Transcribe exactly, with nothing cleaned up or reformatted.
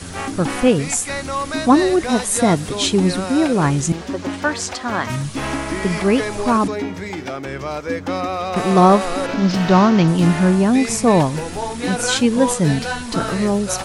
Her face, one would have said that she was realizing for the first time the great problem that love was dawning in her young soul as she listened to Earl's